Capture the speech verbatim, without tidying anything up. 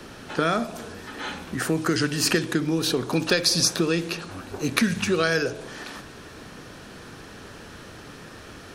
Il faut que je dise quelques mots sur le contexte historique et culturel